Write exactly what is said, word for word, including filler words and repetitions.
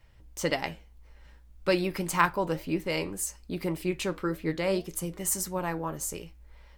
today. But you can tackle the few things. You can future-proof your day. You could say, this is what I want to see.